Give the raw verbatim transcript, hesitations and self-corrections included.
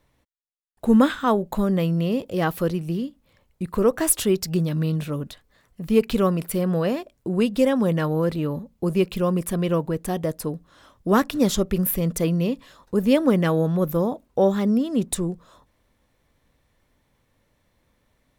Kuma hau kona-inĩ ya borithi, ikũrũka straight nginya main road. Thiĩ kilomita ĩmwe, wĩingĩre mwena wa ũrĩo, ũthiĩ kilomita mĩrongo ĩtandatũ. Wakinya shopping center-inĩ, ũthiĩ mwena wa ũmotho, o hanini tu.